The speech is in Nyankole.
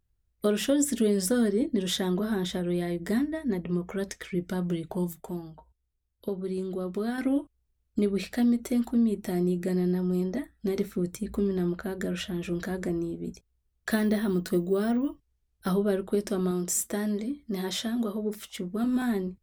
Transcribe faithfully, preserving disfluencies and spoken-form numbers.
Orushozi rw'Enzori nirushangwa aha nsharo ya Uganda na Democratic Republic of Congo. Oburingwa bwarwo nibuhika mita enkumi itaano igana na mwenda nari fuuti ikumi na mukaaga rushanju nkaaga n'ibiri. Kandi aha mutwe gwarwo ahu barikweta Mount Stanley nihashangwaho obufuki bw'amaani